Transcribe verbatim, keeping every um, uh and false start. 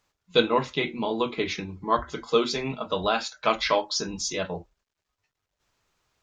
The Northgate Mall location marked the closing of the last Gottschalks in Seattle.